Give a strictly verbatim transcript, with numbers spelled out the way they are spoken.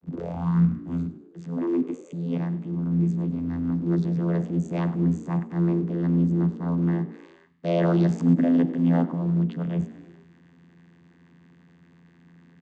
Bueno, pues seguramente sí eran tiburones ballena, no, no estoy segura si sea como exactamente la misma fauna, pero yo siempre le he tenido como mucho respeto.